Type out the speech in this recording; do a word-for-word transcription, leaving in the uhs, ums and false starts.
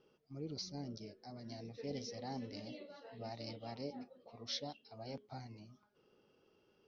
muri rusange, abanya nouvelle-zélande barebare kurusha abayapani